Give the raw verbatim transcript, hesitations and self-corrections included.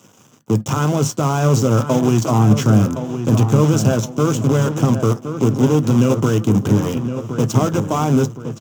with timeless styles that are always on trend. And Tecovas has first wear comfort with little to no break-in period. It's hard to find this